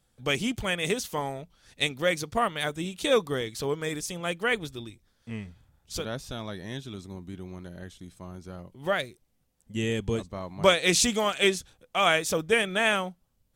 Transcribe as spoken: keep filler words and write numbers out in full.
But he planted his phone in Greg's apartment after he killed Greg, so it made it seem like Greg was the lead. Mm. So, so that sounds like Angela's gonna be the one that actually finds out. Right. Yeah, but about Mike. But is she going? Is all right. So then now,